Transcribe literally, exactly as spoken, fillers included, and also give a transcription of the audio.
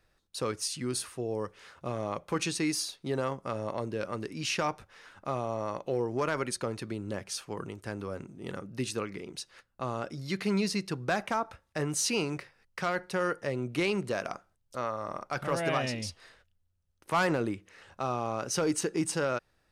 So it's used for uh, purchases, you know, uh, on the on the eShop uh, or whatever is going to be next for Nintendo and, you know, digital games. Uh, you can use it to back up and sync character and game data uh, across Hooray. devices. Finally, uh, so it's a, it's a